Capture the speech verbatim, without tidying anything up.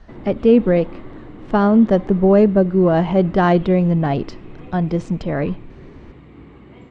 at daybreak, found that the boy Bagua had died during the night, on dysentery.